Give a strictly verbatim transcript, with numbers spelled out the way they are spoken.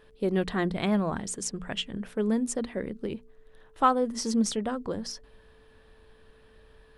He had no time to analyze this impression, for Lynn said hurriedly, "Father, this is Mister Douglas."